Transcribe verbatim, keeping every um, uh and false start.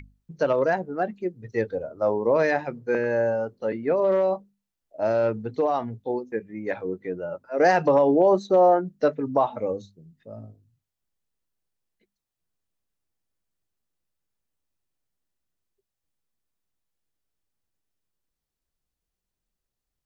انت لو رايح بمركب بتغرق، لو رايح بطيارة آه، بتقع من قوة الريح وكده، رايح بغواصة انت في البحر اصلا ف...